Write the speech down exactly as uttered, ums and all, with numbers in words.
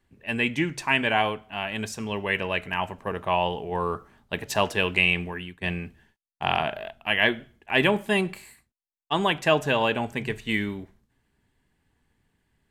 and they do time it out uh, in a similar way to like an Alpha Protocol or like a Telltale game where you can. Uh, I, I I don't think, unlike Telltale, I don't think if you